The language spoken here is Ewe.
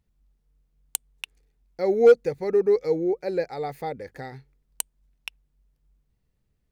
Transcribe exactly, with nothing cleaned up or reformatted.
Ewo teƒeɖoɖo ewo ele alafa ɖeka.